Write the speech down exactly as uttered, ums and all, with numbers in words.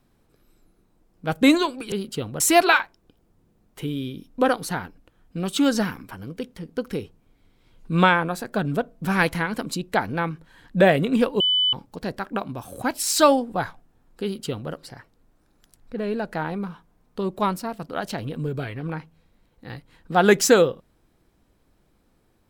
và tín dụng bị thị trường siết lại thì bất động sản nó chưa giảm phản ứng tích tức thì, mà nó sẽ cần mất vài tháng thậm chí cả năm để những hiệu ứng đó có thể tác động và khoét sâu vào cái thị trường bất động sản. Cái đấy là cái mà tôi quan sát và tôi đã trải nghiệm mười bảy năm nay. Đấy. Và lịch sử